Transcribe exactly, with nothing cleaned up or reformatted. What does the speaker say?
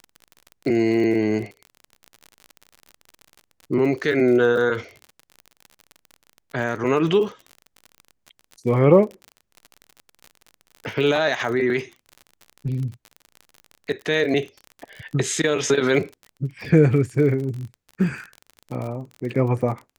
مم، ممكن آه، آه، رونالدو. الظاهرة. لا يا حبيبي، التاني، السي ار سبعة. اه، الإجابة صح.